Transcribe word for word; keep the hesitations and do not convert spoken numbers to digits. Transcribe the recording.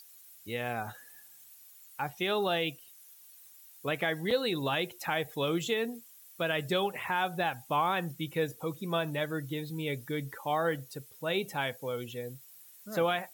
Yeah. I feel like, like I really like Typhlosion, but I don't have that bond because Pokemon never gives me a good card to play Typhlosion. Right. So I,